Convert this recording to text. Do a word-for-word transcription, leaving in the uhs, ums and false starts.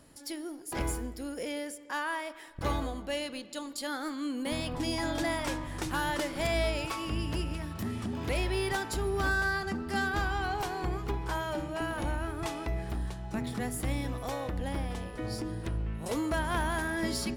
To sex into his eye. Come on, baby, don't you make me lay how to hey. Baby, don't you wanna go? Oh, oh. Back to the same old place. On va chez